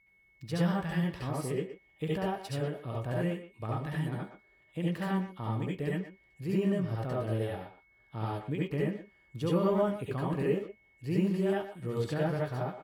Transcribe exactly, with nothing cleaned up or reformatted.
ᱡᱟᱦᱟᱸ ᱛᱟᱦᱮᱱ ᱴᱷᱟᱶ ᱥᱮ ᱮᱴᱟᱜ ᱪᱷᱟᱹᱲ ᱟᱣᱛᱟᱨᱮ ᱵᱟᱝ ᱛᱟᱦᱮᱱᱟ, ᱮᱱᱠᱷᱟᱱ ᱟᱢ ᱢᱤᱫᱴᱮᱱ ᱨᱤᱱᱮᱢ ᱦᱟᱛᱟᱣ ᱫᱟᱲᱮᱭᱟᱜᱼᱟ ᱟᱨ ᱢᱤᱫᱴᱮᱱ ᱡᱚᱜᱟᱣᱟᱱ ᱮᱠᱟᱣᱩᱱᱴ ᱨᱮ ᱨᱤᱱ ᱨᱮᱭᱟᱜ ᱨᱳᱡᱜᱟᱨ ᱨᱟᱠᱷᱟ